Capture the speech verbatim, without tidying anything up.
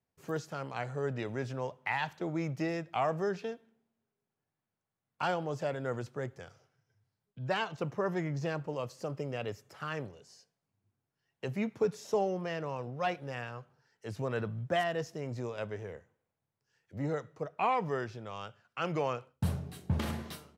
First time I heard the original after we did our version, I almost had a nervous breakdown. That's a perfect example of something that is timeless. If you put Soul Man on right now, it's one of the baddest things you'll ever hear. If you heard, put our version on, I'm going,